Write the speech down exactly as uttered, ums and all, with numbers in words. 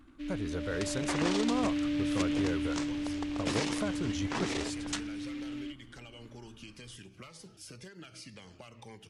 That is a very sensible remark, replied the ogre. But what fattens you quickest? C'était un accident. Par contre,